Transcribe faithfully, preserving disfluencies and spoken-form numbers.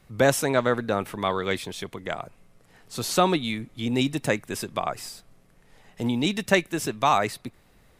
Best thing I've ever done for my relationship with God. So some of you, you need to take this advice. And you need to take this advice